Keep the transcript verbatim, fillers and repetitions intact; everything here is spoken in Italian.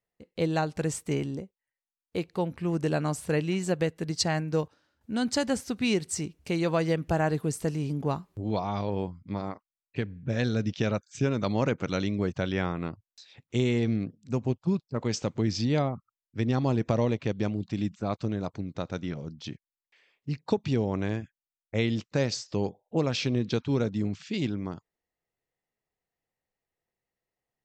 e l'altre stelle. E conclude la nostra Elizabeth dicendo: non c'è da stupirsi che io voglia imparare questa lingua. Wow, ma che bella dichiarazione d'amore per la lingua italiana. E dopo tutta questa poesia, veniamo alle parole che abbiamo utilizzato nella puntata di oggi. Il copione è il testo o la sceneggiatura di un film,